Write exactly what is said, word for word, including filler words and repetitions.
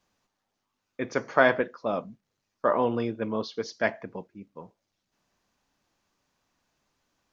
It's a private club for only the most respectable people.